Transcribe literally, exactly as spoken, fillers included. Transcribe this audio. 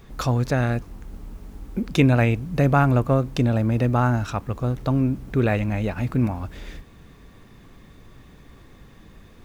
เขาจะกินอะไรได้บ้างแล้วก็กินอะไรไม่ได้บ้างครับแล้วก็ต้องดูแลยังไงอยากให้คุณหมอ